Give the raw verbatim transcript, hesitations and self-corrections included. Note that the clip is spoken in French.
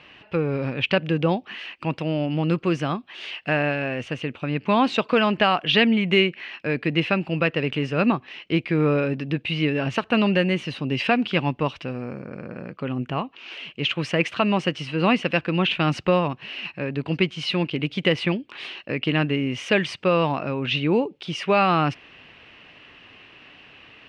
Euh, je tape dedans quand on m'en oppose un. Euh, ça, c'est le premier point. Sur Koh Lanta, j'aime l'idée euh, que des femmes combattent avec les hommes et que euh, depuis un certain nombre d'années, ce sont des femmes qui remportent euh, Koh Lanta. Et je trouve ça extrêmement satisfaisant. Il s'avère que moi, je fais un sport euh, de compétition qui est l'équitation, euh, qui est l'un des seuls sports euh, au J O qui soit un